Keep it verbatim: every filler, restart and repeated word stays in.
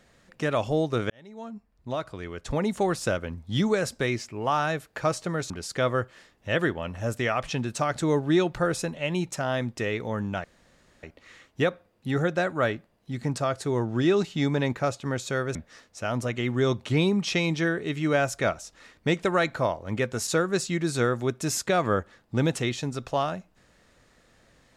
get a hold of anyone? Luckily, with twenty-four seven U S-based live customer service, Discover, everyone has the option to talk to a real person anytime, day or night. Yep, you heard that right. You can talk to a real human in customer service. Sounds like a real game changer if you ask us. Make the right call and get the service you deserve with Discover. Limitations apply.